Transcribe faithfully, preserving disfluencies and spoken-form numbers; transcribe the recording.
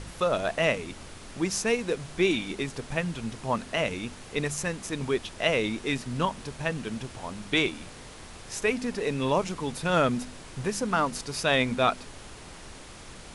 for A. We say that B is dependent upon A in a sense in which A is not dependent upon B. Stated in logical terms, this amounts to saying that